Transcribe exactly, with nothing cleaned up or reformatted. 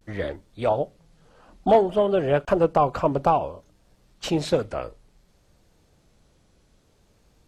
人有，梦中的人看得到看不到，青色灯。